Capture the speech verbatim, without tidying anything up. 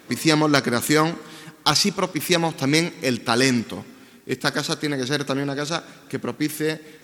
propiciamos la creación, así propiciamos también el talento. Esta casa tiene que ser también una casa que propicie